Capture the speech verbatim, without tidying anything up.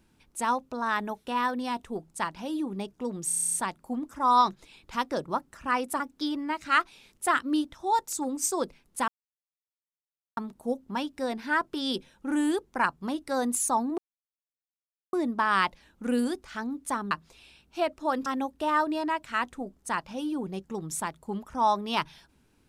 เจ้าปลานกแก้วเนี่ยถูกจัดให้อยู่ในกลุ่มสัตว์คุ้มครองถ้าเกิดว่าใครจะกินนะคะจะมีโทษสูงสุดจำคุกไม่เกินห้าปีหรือปรับไม่เกิน สองหมื่น บาทหรือทั้งจำเหตุผลปลานกแก้วเนี่ยนะคะถูกจัดให้อยู่ในกลุ่มสัตว์คุ้มครองเนี่ย